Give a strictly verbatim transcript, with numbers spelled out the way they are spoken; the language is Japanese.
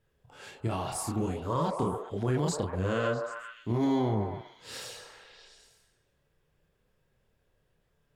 いやー、すごいなと思いましたね。うん。